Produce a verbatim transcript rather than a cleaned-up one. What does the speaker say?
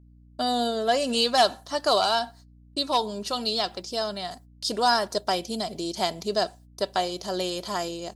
เออแล้วอย่างนี้แบบถ้าเกิดว่าพี่พงษ์ช่วงนี้อยากไปเที่ยวเนี่ยคิดว่าจะไปที่ไหนดีแทนที่แบบจะไปทะเลไทยอ่ะ